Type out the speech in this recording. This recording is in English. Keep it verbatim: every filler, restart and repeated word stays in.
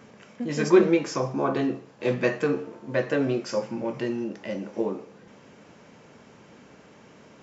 It's a good mix of modern and better better mix of modern and old.